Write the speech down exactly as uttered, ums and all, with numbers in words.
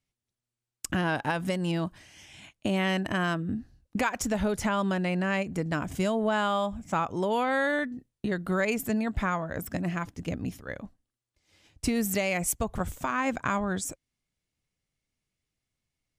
uh, a venue, and um, got to the hotel Monday night, did not feel well, thought, Lord, your grace and your power is going to have to get me through. Tuesday, I spoke for five hours